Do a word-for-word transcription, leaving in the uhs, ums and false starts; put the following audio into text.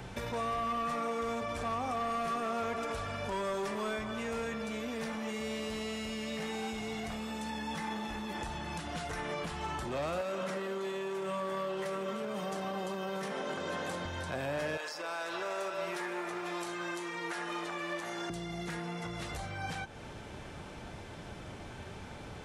Far apart, or when you're near me, love me with all of your heart as I love you.